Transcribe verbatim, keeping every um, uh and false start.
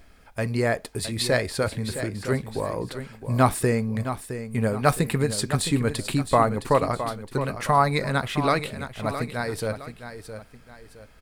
And yet, as you say, certainly in the food and drink world, nothing, nothing, you know, nothing convinces a consumer to keep buying a product than trying it and actually liking it. And I think that is a